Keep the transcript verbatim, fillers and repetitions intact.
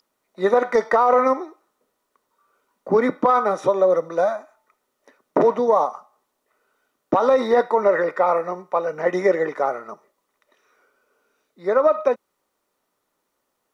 இதற்கு காரணம் குறிப்பாக நான் சொல்ல விரும்பல, பொதுவாக பல இயக்குநர்கள் காரணம், பல நடிகர்கள் காரணம். இருபத்தஞ்சு